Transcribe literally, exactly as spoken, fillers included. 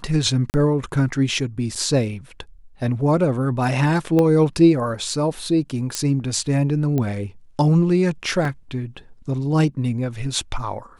his imperiled country should be saved, and whatever by half-loyalty or self-seeking seemed to stand in the way only attracted the lightning of his power.